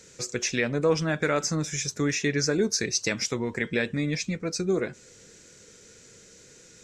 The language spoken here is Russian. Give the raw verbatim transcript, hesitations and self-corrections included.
Члены должны опираться на существующие резолюции с тем, чтобы укреплять нынешние процедуры.